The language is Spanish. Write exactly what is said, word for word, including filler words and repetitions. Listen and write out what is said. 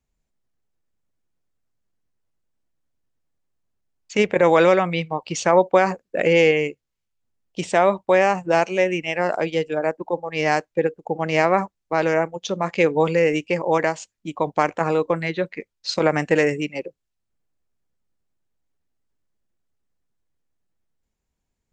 Sí, pero vuelvo a lo mismo. Quizá vos puedas, eh, quizá vos puedas darle dinero a- y ayudar a tu comunidad, pero tu comunidad va a valorar mucho más que vos le dediques horas y compartas algo con ellos que solamente le des dinero.